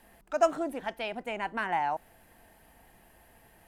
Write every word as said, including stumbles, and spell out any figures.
ก็ต้องขึ้นสิคะเจเพราะเจนัดมาแล้ว